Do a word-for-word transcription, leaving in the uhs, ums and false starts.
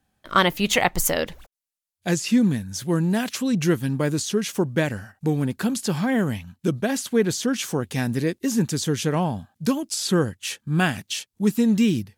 on a future episode. As humans, we're naturally driven by the search for better. But when it comes to hiring, the best way to search for a candidate isn't to search at all. Don't search, match with Indeed.